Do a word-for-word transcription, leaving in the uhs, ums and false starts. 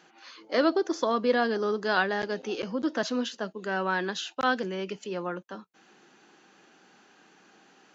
އެވަގުތު ޞާބިރާގެ ލޮލުގައި އަޅައިގަތީ އެހުދު ތަށިމުށިތަކުގައިވާ ނަޝްފާގެ ލޭގެ ފިޔަވަޅުތައް